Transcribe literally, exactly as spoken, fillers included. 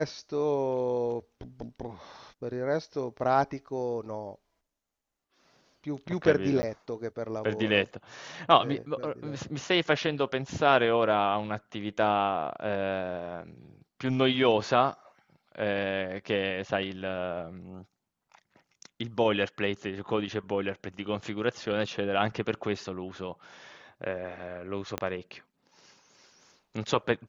resto, per il resto pratico no, più, Ho più per capito. diletto che per Per lavoro. diletto. No, mi, Sì, per mi diletto. stai facendo pensare ora a un'attività ehm, più noiosa, eh, che sai, il, ehm, il boilerplate, il codice boilerplate di configurazione, eccetera. Anche per questo lo uso, eh, lo uso parecchio. Non so per,